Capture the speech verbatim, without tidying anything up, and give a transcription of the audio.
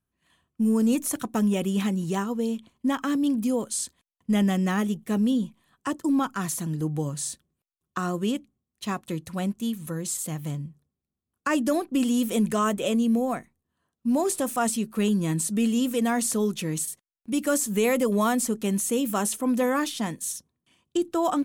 Ngunit sa kapangyarihan ni Yahweh na aming Diyos, nananalig kami at umaasang lubos. Awit, chapter twenty, verse seven. I don't believe in God anymore. Most of us Ukrainians believe in our soldiers because they're the ones who can save us from the Russians. Ito ang